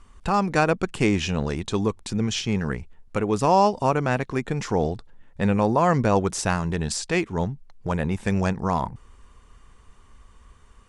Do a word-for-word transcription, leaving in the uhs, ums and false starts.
Tom got up occasionally to look to the machinery, but it was all automatically controlled, and an alarm bell would sound in his stateroom when anything went wrong.